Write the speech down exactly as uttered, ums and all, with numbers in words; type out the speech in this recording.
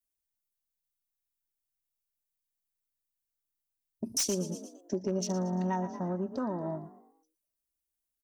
Sí, ¿tú tienes algún helado favorito o...?